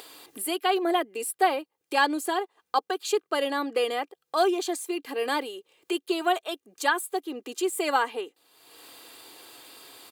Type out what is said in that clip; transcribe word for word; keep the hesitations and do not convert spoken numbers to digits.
जे काही मला दिसतंय त्यानुसार अपेक्षित परिणाम देण्यात अयशस्वी ठरणारी ती केवळ एक जास्त किंमतीची सेवा आहे.